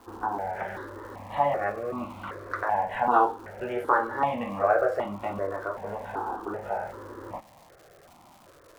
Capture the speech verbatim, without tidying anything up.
ถ้าอย่างนั้นทางเรารีฟันให้ หนึ่งร้อยเปอร์เซ็นต์ เต็มเลยนะครับคุณลูกค้าคุณลูกค้า